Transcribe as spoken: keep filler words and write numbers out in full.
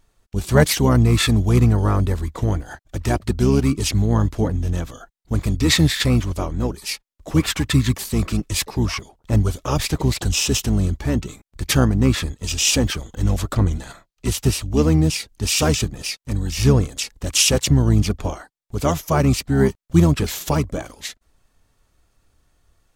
With threats to our nation waiting around every corner, adaptability is more important than ever. When conditions change without notice, quick strategic thinking is crucial, and with obstacles consistently impending, determination is essential in overcoming them. It's this willingness, decisiveness, and resilience that sets Marines apart. With our fighting spirit, we don't just fight battles,